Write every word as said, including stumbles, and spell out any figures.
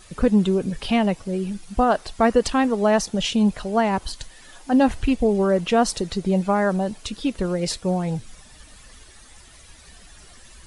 I couldn't do it mechanically, but by the time the last machine collapsed, enough people were adjusted to the environment to keep the race going.